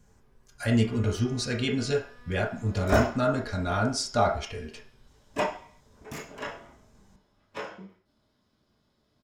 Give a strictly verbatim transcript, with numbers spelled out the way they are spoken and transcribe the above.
Einige Untersuchungsergebnisse werden unter Landnahme Kanaans dargestellt.